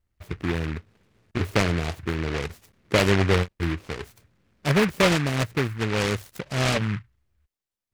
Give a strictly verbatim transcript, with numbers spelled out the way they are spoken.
at the end, with Fennemoth being the worst. Brother, we'll go for you first. I think Fennemoth is the worst. Um,